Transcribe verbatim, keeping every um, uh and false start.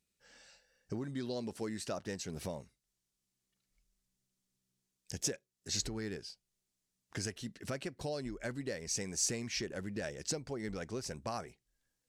It wouldn't be long before you stopped answering the phone. That's it. It's just the way it is. Because I keep, if I kept calling you every day and saying the same shit every day, at some point you're going to be like, listen, Bobby,